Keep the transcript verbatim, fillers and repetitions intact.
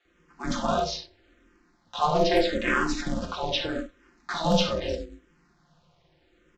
which was politics are downstream of culture, culture is